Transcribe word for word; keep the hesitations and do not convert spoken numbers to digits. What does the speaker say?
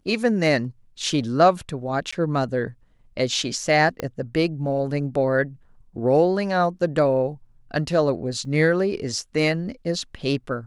Even then, she loved to watch her mother as she sat at the big molding board, rolling out the dough until it was nearly as thin as paper.